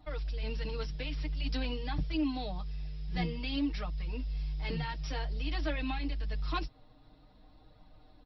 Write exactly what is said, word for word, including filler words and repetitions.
of claims, and he was basically doing nothing more than name dropping, and that uh, leaders are reminded that the Constitution